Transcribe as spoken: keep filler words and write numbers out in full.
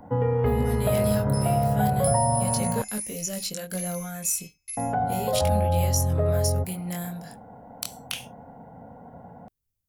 Omwana yali akuba ebifaananyi yateeka apo eza kiragala wansi ey'ekitundu gye yassa mu maaso g'ennamba.